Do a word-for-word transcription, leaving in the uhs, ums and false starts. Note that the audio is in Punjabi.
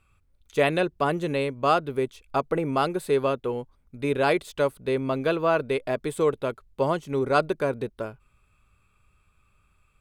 ਚੈਨਲ ਪੰਜ ਨੇ ਬਾਅਦ ਵਿੱਚ ਆਪਣੀ ਮੰਗ ਸੇਵਾ ਤੋਂ ਦਿ ਰਾਈਟ ਸਟਫ ਦੇ ਮੰਗਲਵਾਰ ਦੇ ਐਪੀਸੋਡ ਤੱਕ ਪਹੁੰਚ ਨੂੰ ਰੱਦ ਕਰ ਦਿੱਤਾ।